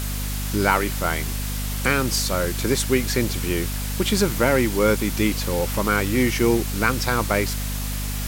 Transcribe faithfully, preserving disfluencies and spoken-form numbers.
Larry Fane. And so to this week's interview, which is a very worthy detour from our usual Lantau based